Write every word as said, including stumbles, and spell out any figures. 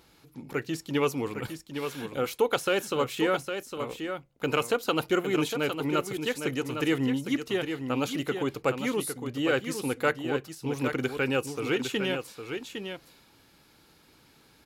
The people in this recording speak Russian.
практически невозможно. Практически невозможно. Что касается вообще, Что касается вообще контрацепции, она впервые начинает упоминаться в тексте где-то в Древнем Египте. Там нашли какой-то папирус, где описано, как вот нужно предохраняться женщине.